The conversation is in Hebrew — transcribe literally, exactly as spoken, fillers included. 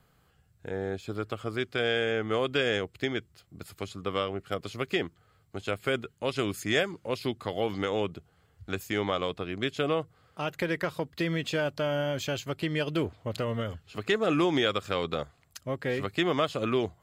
שזה תחזית מאוד אופטימית בסופו של דבר מבחינת השווקים. מה שהפד או שהוא סיים או שהוא קרוב מאוד לסיום העלאות הריבית שלו. עד כדי כך אופטימית שאתה, שהשווקים ירדו, אתה אומר. שווקים עלו מיד אחרי ההודעה. אוקיי. שווקים ממש עלו